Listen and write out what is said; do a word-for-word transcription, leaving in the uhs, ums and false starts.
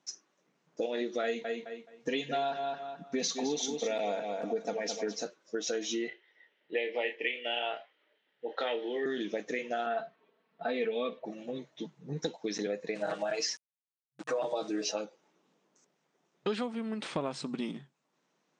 Então ele vai, vai treinar o pescoço para aguentar mais força, força G. Ele vai treinar no calor, ele vai treinar aeróbico, muito, muita coisa ele vai treinar mais do que um amador, sabe? Eu já ouvi muito falar sobre